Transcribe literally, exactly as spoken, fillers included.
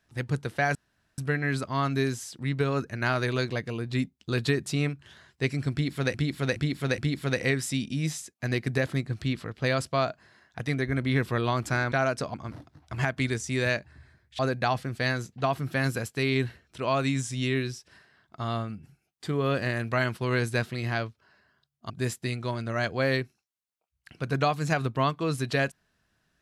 They put the fast burners on this rebuild, and now they look like a legit legit team. They can compete for the compete for the compete for the compete for the A F C East, and they could definitely compete for a playoff spot. I think they're going to be here for a long time. Shout out to I'm, I'm, I'm happy to see that. All the Dolphin fans, Dolphin fans that stayed through all these years. Um, Tua and Brian Flores definitely have um, this thing going the right way. But the Dolphins have the Broncos, the Jets,